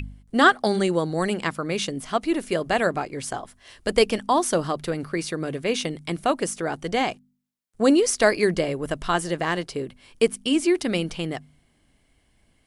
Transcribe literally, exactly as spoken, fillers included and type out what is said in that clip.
Not only will morning affirmations help you to feel better about yourself, but they can also help to increase your motivation and focus throughout the day. When you start your day with a positive attitude, it's easier to maintain that